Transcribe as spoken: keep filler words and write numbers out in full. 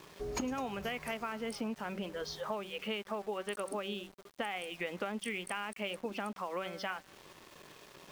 平常我们在开发一些新产品的时候，也可以透过这个会议，在远端距离，大家可以互相讨论一下